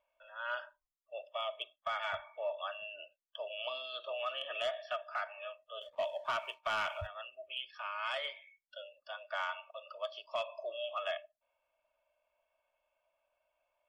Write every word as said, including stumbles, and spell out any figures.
นะพวกปลาปิดปากพวกอันถุงมือถุงอันนี้แหละสำคัญโดยเฉพาะผ้าปิดปากนะมันบ่มีขายถึงทางการเพิ่นก็ว่าสิครอบคลุมนั่นแหละ